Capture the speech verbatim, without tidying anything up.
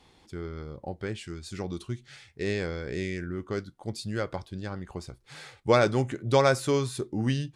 euh, empêche euh, ce genre de truc, et, euh, et le code continue à appartenir à Microsoft. Voilà, donc dans la sauce, oui,